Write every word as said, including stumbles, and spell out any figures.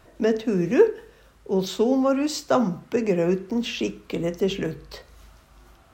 med Turu, og så må du stampe grøten skikkelig til slutt.